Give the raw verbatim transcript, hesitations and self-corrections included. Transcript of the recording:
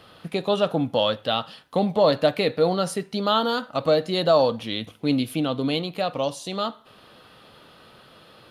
Che cosa comporta? Comporta che per una settimana, a partire da oggi, quindi fino a domenica prossima